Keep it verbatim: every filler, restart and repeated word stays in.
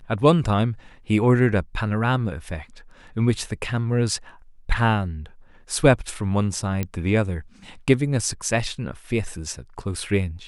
At one time, he ordered a panorama effect, in which the cameras panned, swept from one side to the other, giving a succession of faces at close range.